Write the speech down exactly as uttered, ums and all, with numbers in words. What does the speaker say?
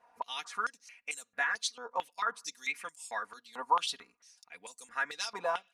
Oxford and a Bachelor of Arts degree from Harvard University. I welcome Jaime Davila